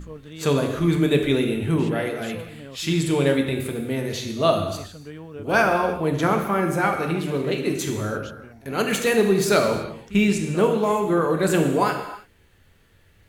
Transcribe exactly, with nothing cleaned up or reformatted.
So like, who's manipulating who, right? Like, she's doing everything for the man that she loves. Well, when John finds out that he's related to her, and understandably so, he's no longer or doesn't want